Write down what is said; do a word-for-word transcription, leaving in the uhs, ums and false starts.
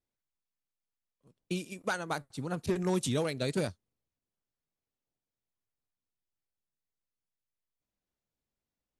Ý, ý bạn là bạn chỉ muốn làm thiên lôi chỉ đâu đánh đấy thôi à?